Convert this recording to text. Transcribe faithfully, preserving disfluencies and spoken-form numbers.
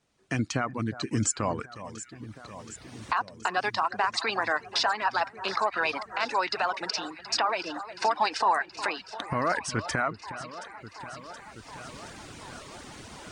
and tap on it to install it. App, another TalkBack screen reader. Shine App Lab, Incorporated. Android development team. Star rating, four point four. Free. All right, so tap.